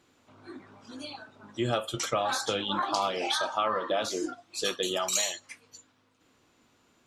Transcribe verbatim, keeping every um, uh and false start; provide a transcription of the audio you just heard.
"You have to cross the entire Sahara Desert," said the young man.